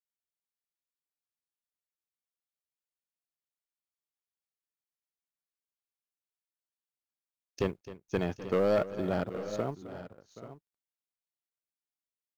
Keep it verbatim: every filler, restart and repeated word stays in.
Tien- tien- Tienes toda la razón.